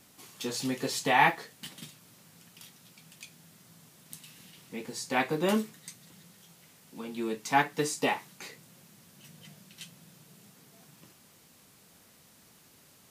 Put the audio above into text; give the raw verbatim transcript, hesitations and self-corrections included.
just make a stack. Make a stack of them when you attack the stack.